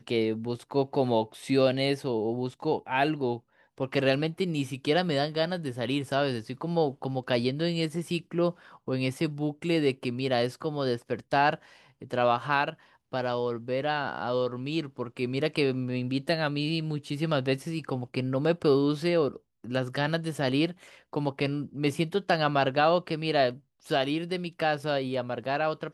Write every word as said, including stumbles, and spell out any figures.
que busco como opciones o, o busco algo, porque realmente ni siquiera me dan ganas de salir, ¿sabes? Estoy como, como cayendo en ese ciclo o en ese bucle de que, mira, es como despertar, eh, trabajar para volver a, a dormir, porque mira que me invitan a mí muchísimas veces y como que no me produce o- las ganas de salir, como que n- me siento tan amargado que, mira, salir de mi casa y amargar a otra